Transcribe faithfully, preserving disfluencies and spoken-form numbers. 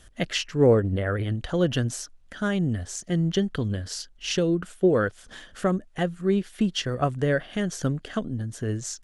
Extraordinary intelligence, kindness, and gentleness showed forth from every feature of their handsome countenances,